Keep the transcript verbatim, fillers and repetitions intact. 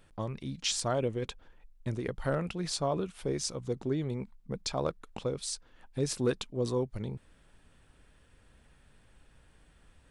on each side of it, in the apparently solid face of the gleaming, metallic cliffs, a slit was opening.